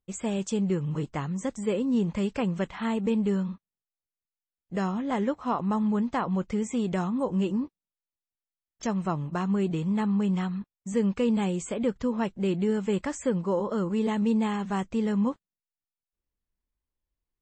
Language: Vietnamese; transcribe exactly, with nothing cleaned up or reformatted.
Xe trên đường mười tám rất dễ nhìn thấy cảnh vật hai bên đường. Đó là lúc họ mong muốn tạo một thứ gì đó ngộ nghĩnh. Trong vòng ba mươi đến năm mươi năm, rừng cây này sẽ được thu hoạch để đưa về các xưởng gỗ ở Wilhelmina và Tillamook.